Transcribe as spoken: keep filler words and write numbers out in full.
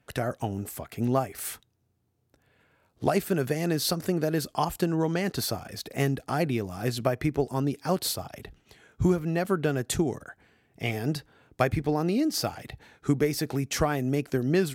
our own fucking life. Life in a van is something that is often romanticized and idealized by people on the outside who have never done a tour, and by people on the inside who basically try and make their mis-